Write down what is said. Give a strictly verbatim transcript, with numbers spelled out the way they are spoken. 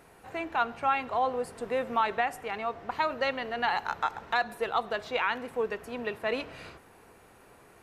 I think I'm trying always to give my best. يعني بحاول دايما ان انا ابذل افضل شيء عندي for the team للفريق.